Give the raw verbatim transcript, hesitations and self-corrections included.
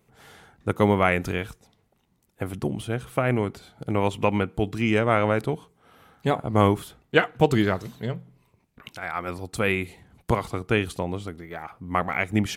Daar komen wij in terecht. En verdomd zeg, Feyenoord. En dat was op dat moment pot drie, hè, waren wij toch? Ja. Uit mijn hoofd. Ja, pot drie zaten. Ja. Nou ja, met al twee prachtige tegenstanders. Dat ik denk, ja, maakt me eigenlijk niet meer